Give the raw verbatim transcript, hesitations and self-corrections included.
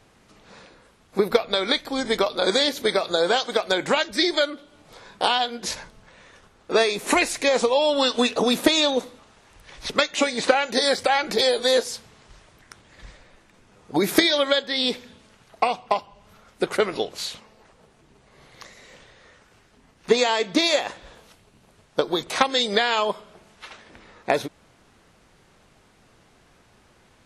We've got no liquid, we've got no this, we've got no that, we've got no drugs even, and they frisk us, and all we, we, we feel, just make sure you stand here, stand here, this. We feel already, oh, oh, the criminals. The idea that we're coming now, as we